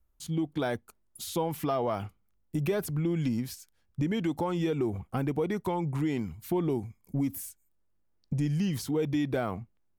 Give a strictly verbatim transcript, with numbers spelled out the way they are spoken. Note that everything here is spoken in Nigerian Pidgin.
look like sunflower. E get blue leaves, the middle come yellow and the body come green follow with the leaves wey dey down.